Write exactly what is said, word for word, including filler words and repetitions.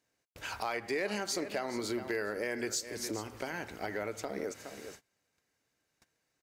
I did have some Kalamazoo beer, and it's it's not bad, I gotta tell you.